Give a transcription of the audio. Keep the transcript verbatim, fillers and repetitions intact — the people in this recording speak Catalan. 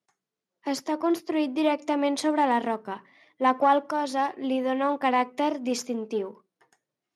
Està construït directament sobre la roca, la qual cosa li dóna un caràcter distintiu.